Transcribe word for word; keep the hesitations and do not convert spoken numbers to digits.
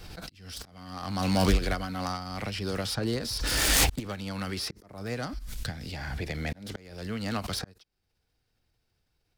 Jo estava amb el mòbil gravant a la regidora Sallés i venia una bici per darrere, que ja evidentment ens veia de lluny, eh, en el passeig.